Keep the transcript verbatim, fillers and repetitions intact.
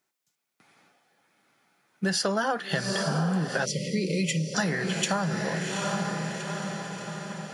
This allowed him to move as a free agent player to Charleroi.